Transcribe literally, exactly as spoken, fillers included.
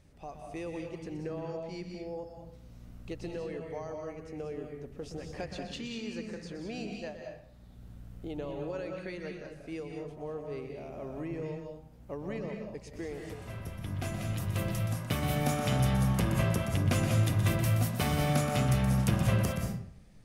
pop feel where you get to know people, get to know your barber, get to know your, the person that cuts your cheese, that cuts your meat, that, you know, we want to create like that feel, more of a, uh, a real, a real experience.